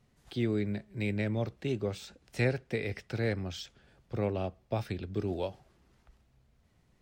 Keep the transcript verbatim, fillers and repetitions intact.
kiujn ni ne mortigos certe extremos pro la pafilbruo.